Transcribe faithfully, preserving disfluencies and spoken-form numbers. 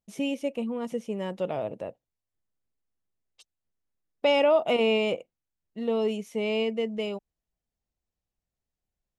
Sí dice que es un asesinato, la verdad. Pero eh, lo dice desde... un-